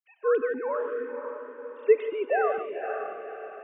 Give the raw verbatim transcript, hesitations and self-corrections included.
sixty-three